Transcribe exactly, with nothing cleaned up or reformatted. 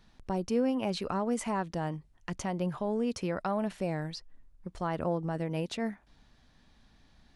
"By doing as you always have done, attending wholly to your own affairs," replied Old Mother Nature.